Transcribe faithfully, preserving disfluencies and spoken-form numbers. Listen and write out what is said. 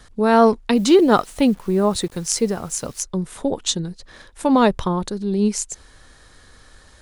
Well, I do not think we ought to consider ourselves unfortunate, for my part at least.